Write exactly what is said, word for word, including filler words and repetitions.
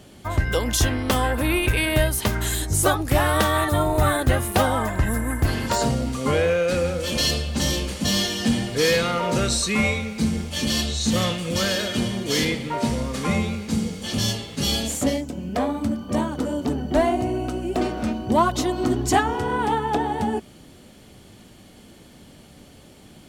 Don't you know he is some kind of wonderful? Somewhere beyond the sea, somewhere waiting for me, sitting on the dock of the bay, watching the tide.